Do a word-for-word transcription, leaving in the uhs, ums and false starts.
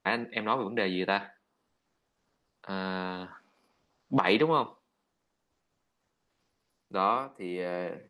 À, em nói về vấn đề gì ta? À, bảy đúng không? Đó thì uh,